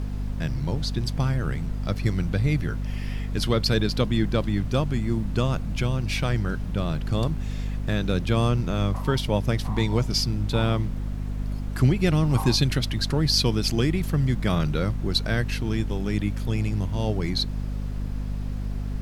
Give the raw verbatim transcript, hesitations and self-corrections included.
and most inspiring of human behavior. His website is w w w dot john scheimer dot com. And uh, John, uh, first of all, thanks for being with us. And um, can we get on with this interesting story? So this lady from Uganda was actually the lady cleaning the hallways